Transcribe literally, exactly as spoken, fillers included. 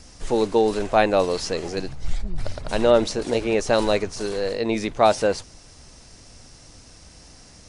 full of gold and find all those things. It, I know I'm making it sound like it's a, an easy process.